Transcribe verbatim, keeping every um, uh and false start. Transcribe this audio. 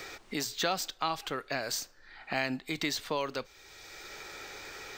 is just after S, and it is for the